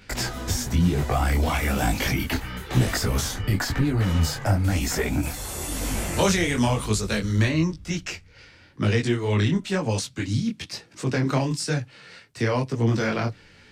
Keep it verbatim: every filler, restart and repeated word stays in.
Steer by Wireline-Krieg. Lexus. Experience amazing. Roger, Markus, an diesem Montag. Wir reden über Olympia. Was bleibt von dem ganzen Theater, das man da erlebt?